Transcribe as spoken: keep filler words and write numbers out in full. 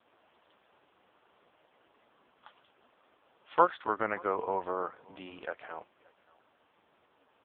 First, we're going to go over the account.